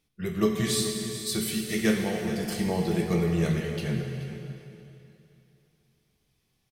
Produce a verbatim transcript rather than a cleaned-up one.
Le blocus se fit également au détriment de l'économie américaine.